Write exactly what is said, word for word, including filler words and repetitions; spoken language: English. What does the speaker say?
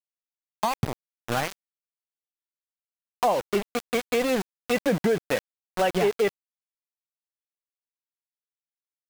awful, right? Oh, it, it, it is. It's a good thing. Like yeah. it, it